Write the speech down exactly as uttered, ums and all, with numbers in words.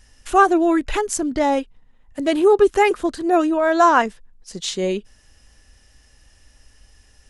"Father will repent some day, and then he will be thankful to know you are alive," said she.